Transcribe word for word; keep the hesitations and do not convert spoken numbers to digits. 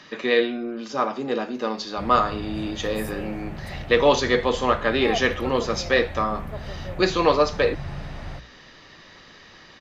Perché sa, alla fine la vita non si sa mai, cioè se- le cose che possono accadere, certo uno si aspetta, questo uno si aspetta.